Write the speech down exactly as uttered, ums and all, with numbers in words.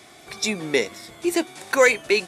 Could you miss? He's a great big